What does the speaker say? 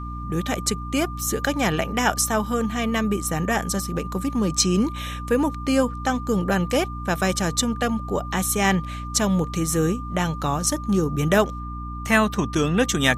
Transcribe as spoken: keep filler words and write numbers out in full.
Đối thoại trực tiếp giữa các nhà lãnh đạo sau hơn hai năm bị gián đoạn do dịch bệnh covid mười chín với mục tiêu tăng cường đoàn kết và vai trò trung tâm của a sê an trong một thế giới đang có rất nhiều biến động. Theo Thủ tướng nước chủ nhà